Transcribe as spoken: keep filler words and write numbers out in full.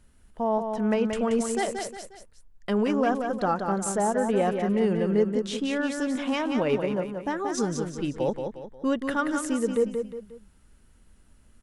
Paul to May twenty-sixth, and we left the dock on Saturday afternoon amid the cheers and hand-waving of thousands of people who had come to see the big